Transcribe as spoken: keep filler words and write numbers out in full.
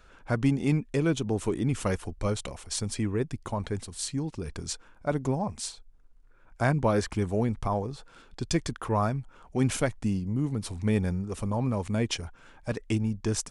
have been ineligible for any faithful post office since he read the contents of sealed letters at a glance, and by his clairvoyant powers detected crime, or in fact the movements of men and the phenomena of nature, at any distance.